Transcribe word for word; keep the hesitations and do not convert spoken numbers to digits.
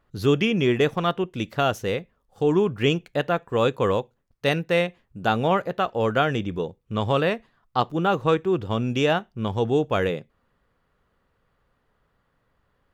যদি নিৰ্দেশনাটোত লিখা আছে সৰু ড্ৰিংক এটা ক্ৰয় কৰক, তেন্তে ডাঙৰ এটা অৰ্ডাৰ নিদিব, নহ'লে আপোনাক হয়তো ধন দিয়া নহ'বও পাৰে।